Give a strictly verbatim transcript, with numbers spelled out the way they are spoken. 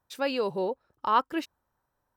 पार्श्वयोः आकृष्ट